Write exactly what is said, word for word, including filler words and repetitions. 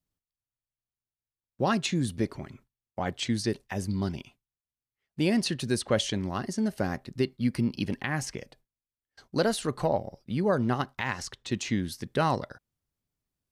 Why choose Bitcoin? Why choose it as money? The answer to this question lies in the fact that you can even ask it. Let us recall, you are not asked to choose the dollar.